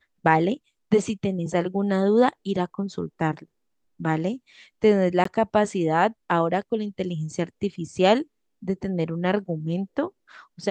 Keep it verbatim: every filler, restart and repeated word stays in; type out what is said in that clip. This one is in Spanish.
¿vale? De si tenés alguna duda, ir a consultarlo, ¿vale? Tener la capacidad ahora con la inteligencia artificial de tener un argumento, o